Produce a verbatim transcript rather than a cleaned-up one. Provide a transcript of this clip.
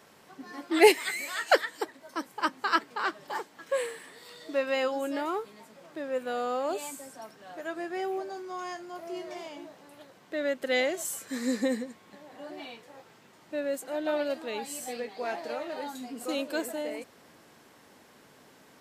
Bebé uno, bebé dos, pero bebé uno no, no tiene. Bebé tres. Bebés all over the place. Bebé cuatro, bebé cinco, seis.